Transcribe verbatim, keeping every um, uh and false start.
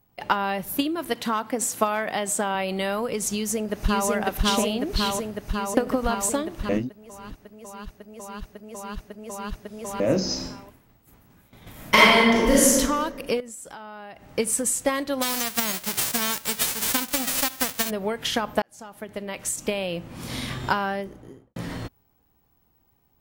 Uh, theme of the talk, as far as I know, is using the power of change. Using the power. Coco Love Song. Okay. Yes. And this talk is uh, it's a standalone event. It's not. It's something separate than the workshop that's offered the next day. Uh,